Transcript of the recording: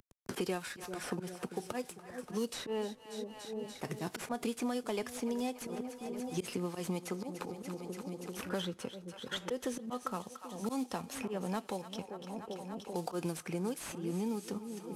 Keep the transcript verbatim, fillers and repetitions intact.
потерявший способность покупать, лучше тогда посмотрите мою коллекцию миниатюр. Если вы возьмете лупу, скажите, что это за бокал? Вон там, слева на полке. Угодно взглянуть сию минуту.